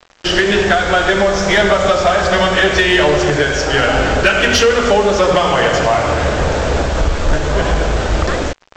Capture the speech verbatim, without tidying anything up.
Geschwindigkeit mal demonstrieren, was das heißt, wenn man L T E ausgesetzt wird. Das gibt schöne Fotos, das machen wir jetzt mal.